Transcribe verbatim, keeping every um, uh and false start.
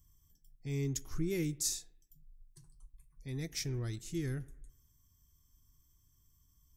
and create an action right here